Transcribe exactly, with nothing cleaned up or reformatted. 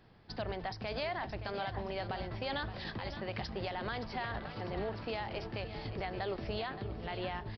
Tormentas que ayer, afectando a la Comunidad Valenciana, al este de Castilla-La Mancha, región de Murcia, este de Andalucía, el área